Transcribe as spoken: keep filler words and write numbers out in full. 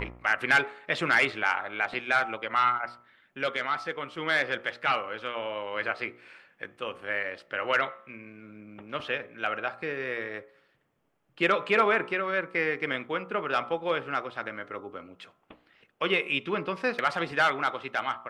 Al final es una isla. En las islas lo que más, lo que más se consume es el pescado, eso es así. Entonces, pero bueno, no sé, la verdad es que quiero, quiero ver, quiero ver qué, qué me encuentro, pero tampoco es una cosa que me preocupe mucho. Oye, ¿y tú entonces vas a visitar alguna cosita más por